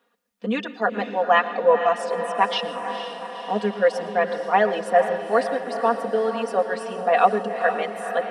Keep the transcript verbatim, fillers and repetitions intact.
The new department will lack a robust inspection arm. Alderperson Brendan Riley says enforcement responsibilities overseen by other departments, like